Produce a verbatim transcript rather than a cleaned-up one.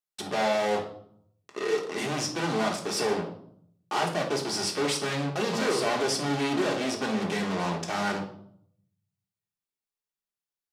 ball. He's been in lots, but so I thought this was his first thing. I did too. I saw this movie. Yeah, he's been in the game a long time.